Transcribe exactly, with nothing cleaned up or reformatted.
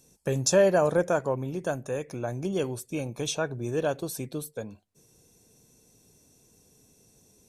Pentsaera horretako militanteek langile guztien kexak bideratu zituzten.